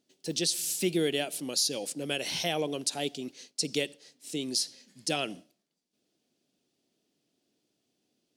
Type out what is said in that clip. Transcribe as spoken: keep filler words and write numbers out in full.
to just figure it out for myself, no matter how long I'm taking to get things done.